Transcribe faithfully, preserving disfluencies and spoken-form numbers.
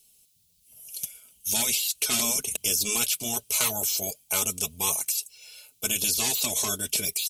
Voice code is much more powerful out of the box, but it is also harder to extend.